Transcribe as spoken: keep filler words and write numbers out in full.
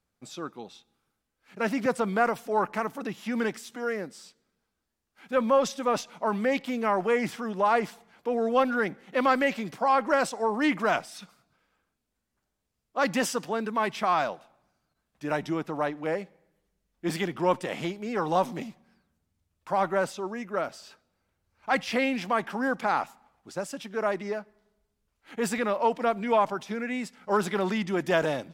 in circles. And I think that's a metaphor kind of for the human experience. That most of us are making our way through life, but we're wondering, am I making progress or regress? I disciplined my child. Did I do it the right way? Is he going to grow up to hate me or love me? Progress or regress? I changed my career path. Was that such a good idea? Is it going to open up new opportunities, or is it going to lead to a dead end?